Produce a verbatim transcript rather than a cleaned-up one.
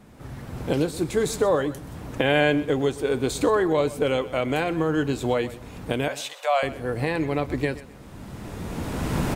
And this is a true story. And it was uh, the story was that a, a man murdered his wife, and as she died, her hand went up against